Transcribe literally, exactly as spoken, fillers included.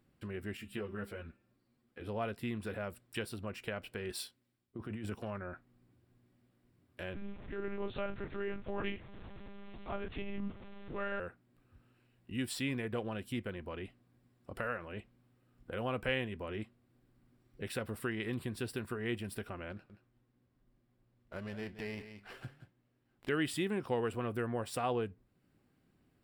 I mean, if you're Shaquille Griffin, there's a lot of teams that have just as much cap space who could use a corner. And you're going to go sign for three and forty on a team where you've seen they don't want to keep anybody, apparently. They don't want to pay anybody, except for free, inconsistent free agents to come in. I mean, they, they their receiving core was one of their more solid